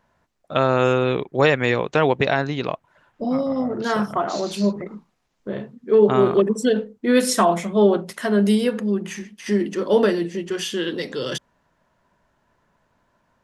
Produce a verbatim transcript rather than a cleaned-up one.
呃，我也没有，但是我被安利了。哦，二那好呀，我之后三四，可以。对，因为我我我嗯，就是因为小时候我看的第一部剧剧，就欧美的剧，就是那个